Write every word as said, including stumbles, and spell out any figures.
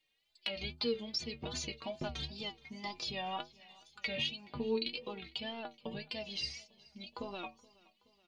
Elle est devancée par ses compatriotes Nadia Gashchenko et Olga Rukavishnikova.